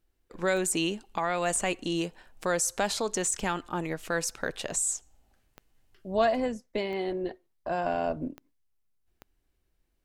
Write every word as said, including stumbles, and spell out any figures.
Rosie, R O S I E, for a special discount on your first purchase. What has been um,